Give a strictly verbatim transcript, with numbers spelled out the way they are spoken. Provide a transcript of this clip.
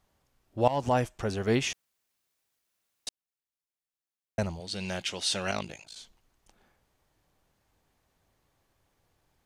Wildlife preservation, animals in natural surroundings.